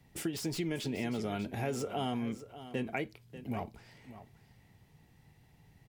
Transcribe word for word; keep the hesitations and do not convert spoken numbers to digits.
For since you mentioned Amazon, has um, and I well.